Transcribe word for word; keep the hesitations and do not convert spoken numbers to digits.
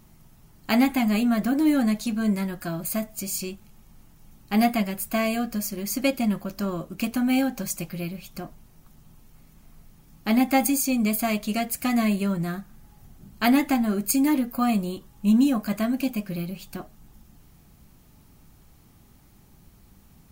あなたが今どのような気分なのかを察知し、あなたが伝えようとするすべてのことを受け止めようとしてくれる人。あなた自身でさえ気がつかないような、あなたの内なる声に耳を傾けてくれる人。